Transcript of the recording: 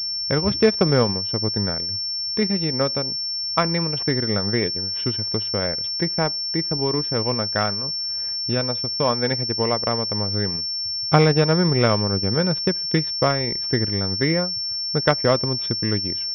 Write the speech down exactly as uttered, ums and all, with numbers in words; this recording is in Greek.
Εγώ σκέφτομαι όμως από την άλλη, τι θα γινόταν αν ήμουν στη Γροιλανδία και με φυσούσε αυτός ο αέρας. Τι θα, τι θα μπορούσα εγώ να κάνω για να σωθώ αν δεν είχα και πολλά πράγματα μαζί μου. Αλλά για να μην μιλάω μόνο για μένα, σκέψου ότι έχεις πάει στη Γροιλανδία με κάποιο άτομο της επιλογής σου.